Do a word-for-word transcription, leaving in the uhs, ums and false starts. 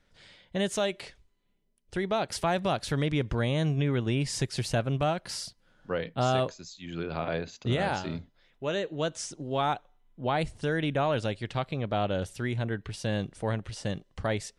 And it's like three bucks, five bucks for maybe a brand new release, six or seven bucks. Right. Uh, Six is usually the highest. Yeah. I see. What it, what's, what, why thirty dollars? Like you're talking about a three hundred percent, four hundred percent price